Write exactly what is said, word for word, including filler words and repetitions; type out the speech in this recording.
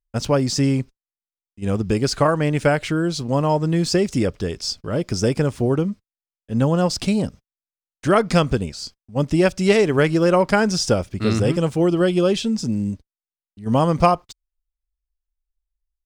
That's why you see, you know, the biggest car manufacturers want all the new safety updates, right? Because they can afford them and no one else can. Drug companies want the F D A to regulate all kinds of stuff because mm-hmm. they can afford the regulations, and your mom and pop